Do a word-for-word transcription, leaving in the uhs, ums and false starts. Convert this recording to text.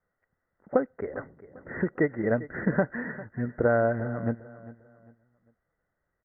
Cualquiera, el que quieran. mientras, mientras